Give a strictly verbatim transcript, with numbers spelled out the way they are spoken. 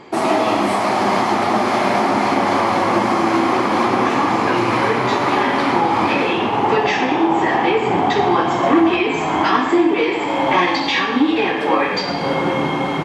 towards Bugis, Pasir Ris, and Changi Airport.